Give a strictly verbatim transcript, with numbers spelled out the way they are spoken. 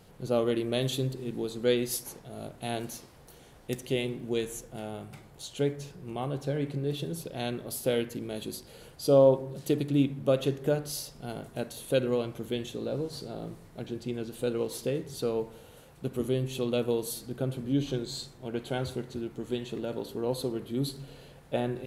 As I already mentioned, it was raised uh, and it came with uh, strict monetary conditions and austerity measures. So typically budget cuts uh, at federal and provincial levels. Um, Argentina is a federal state, so the provincial levels, the contributions or the transfer to the provincial levels were also reduced. And